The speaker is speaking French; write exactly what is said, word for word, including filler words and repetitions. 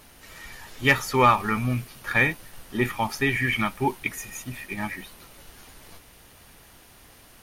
Hier soir, Le Monde titrait: Les Français jugent l'impôt excessif et injuste.